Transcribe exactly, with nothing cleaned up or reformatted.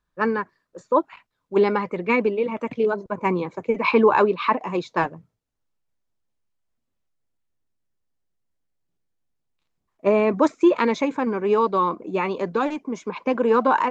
غنى الصبح، ولما هترجعي بالليل هتاكلي وجبه ثانيه، فكده حلو قوي الحرق هيشتغل. آه بصي انا شايفه ان الرياضه يعني الدايت مش محتاج رياضه